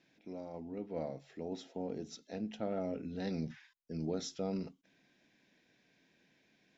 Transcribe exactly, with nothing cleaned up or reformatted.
The Adla River flows for its entire length in western